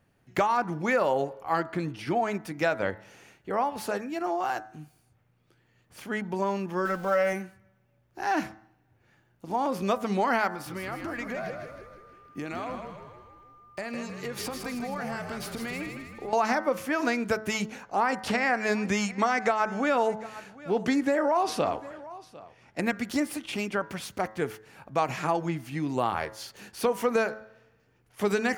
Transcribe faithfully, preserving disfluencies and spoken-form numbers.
God will are conjoined together, you're all of a sudden, you know what? Three blown vertebrae, eh, as long as nothing more happens to me, I'm pretty good, you know? And if something more happens to me, well, I have a feeling that the I can and the my God will will be there also. And it begins to change our perspective about how we view lives. So for the for the next